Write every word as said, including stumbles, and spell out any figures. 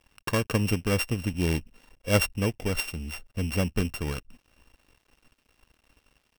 Car comes abreast of the gate. Ask no questions and jump into it.